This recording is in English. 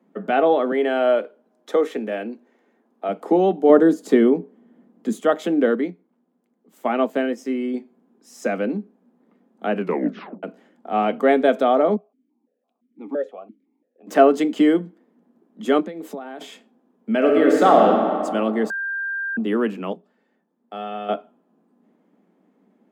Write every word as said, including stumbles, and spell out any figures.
or Battle Arena Toshinden, uh, Cool Borders two, Destruction Derby, Final Fantasy seven, I did uh, Grand Theft Auto, the first one, Intelligent Cube, Jumping Flash, Metal Gear Solid, it's Metal Gear Solid, the original, uh,